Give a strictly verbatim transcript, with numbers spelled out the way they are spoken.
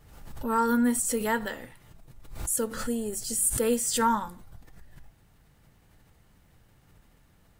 We're all in this together. So please, just stay strong.